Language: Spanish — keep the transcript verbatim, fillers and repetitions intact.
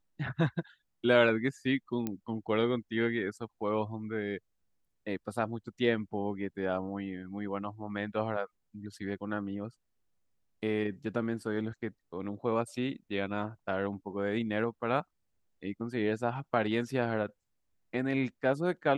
La verdad que sí, con- concuerdo contigo que esos juegos donde eh, pasas mucho tiempo, que te da muy, muy buenos momentos, ¿verdad? Inclusive con amigos. Eh, yo también soy de los que con un juego así llegan a gastar un poco de dinero para eh, conseguir esas apariencias, ¿verdad? En el caso de Call